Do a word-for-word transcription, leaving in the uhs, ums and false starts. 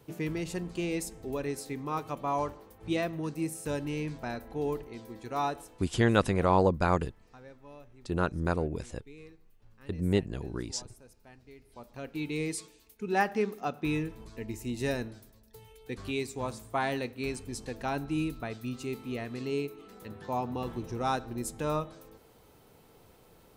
defamation case over his remark about P M Modi's surname by a court in Gujarat. We care nothing at all about it. Do not meddle with it. Admit no reason. Suspended for thirty days to let him appeal the decision. The case was filed against Mister Gandhi by B J P M L A and former Gujarat Minister